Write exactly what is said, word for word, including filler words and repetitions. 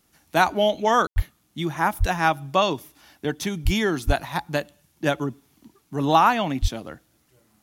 That won't work. You have to have both. They're two gears that ha- that that re- rely on each other.